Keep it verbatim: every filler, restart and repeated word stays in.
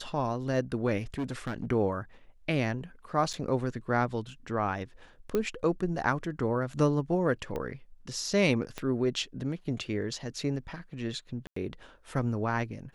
Ta led the way through the front door and, crossing over the gravelled drive, pushed open the outer door of the laboratory, the same through which the McIntyres had seen the packages conveyed from the wagon.